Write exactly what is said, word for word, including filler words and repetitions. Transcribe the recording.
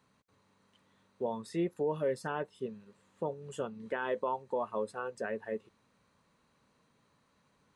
黃師傅去沙田豐順街幫個後生仔睇田